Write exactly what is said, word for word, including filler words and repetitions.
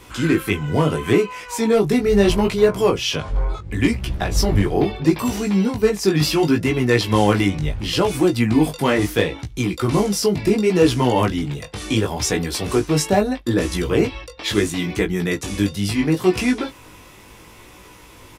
Qui les fait moins rêver, c'est leur déménagement qui approche. Luc, à son bureau, découvre une nouvelle solution de déménagement en ligne, j'envoie du lourd point F R. Il commande son déménagement en ligne. Il renseigne son code postal, la durée, choisit une camionnette de dix-huit mètres cubes,